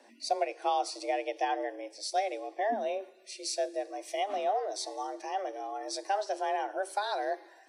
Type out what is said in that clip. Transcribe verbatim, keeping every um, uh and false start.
somebody called and said, you got to get down here and meet this lady. Well, apparently, she said that my family owned this a long time ago. And as it comes to find out, her father